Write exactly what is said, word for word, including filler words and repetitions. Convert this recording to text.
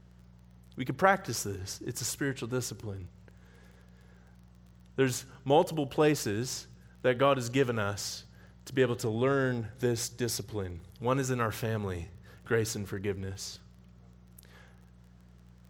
We can practice this. It's a spiritual discipline. There's multiple places that God has given us to be able to learn this discipline. One is in our family, grace and forgiveness.